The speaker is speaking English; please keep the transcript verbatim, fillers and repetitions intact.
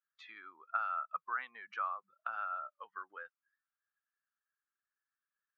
to uh, a brand new job uh, over with